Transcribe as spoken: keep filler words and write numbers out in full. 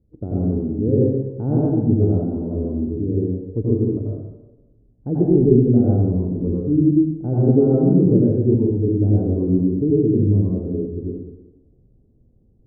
برنامه‌ریزی هر دیگه برنامه‌های آموزشی خودتون کنید. اگه پیگیر برنامه باشی، از برنامه گذشته گفته در مورد کیف بیماری